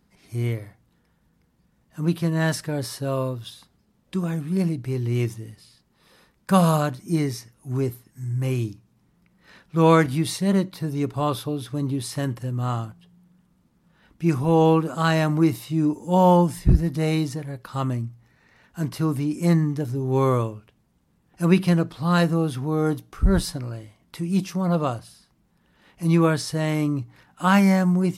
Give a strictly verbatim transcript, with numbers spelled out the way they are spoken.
here. And we can ask ourselves, do I really believe this? God is with me. Lord, you said it to the apostles when you sent them out. Behold, I am with you all through the days that are coming, until the end of the world. And we can apply those words personally to each one of us. And you are saying, I am with